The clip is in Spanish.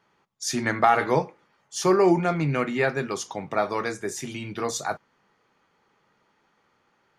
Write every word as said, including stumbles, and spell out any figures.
Sin embargo, solo una minoría de los compradores de cilindros adquieren